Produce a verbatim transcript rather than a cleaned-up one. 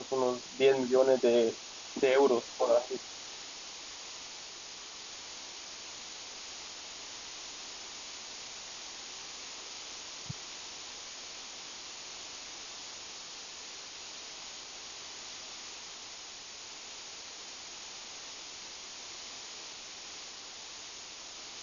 unos diez millones de, de euros, por así.